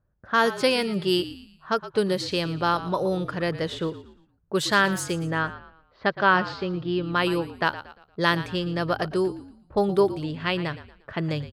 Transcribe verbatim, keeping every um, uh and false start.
ꯈꯥꯜꯆꯌꯟꯒꯤ ꯍꯛꯇꯨꯅ ꯁꯦꯝꯕ ꯃꯑꯣꯡ ꯈꯔꯗꯁꯨ ꯀꯨꯁꯥꯟꯁꯤꯡꯅ ꯁꯥꯀꯥꯁꯤꯡꯒꯤ ꯃꯥꯢꯌꯣꯛꯇ ꯂꯥꯟꯊꯦꯡꯅꯕ ꯑꯗꯨ ꯐꯣꯡꯗꯣꯛꯂꯤ ꯍꯥꯏꯅ ꯈꯟꯅꯩ꯫